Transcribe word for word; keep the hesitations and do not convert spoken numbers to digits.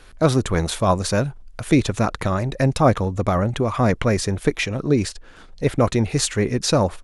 As the twins' father said, a feat of that kind entitled the Baron to a high place in fiction at least, if not in history itself.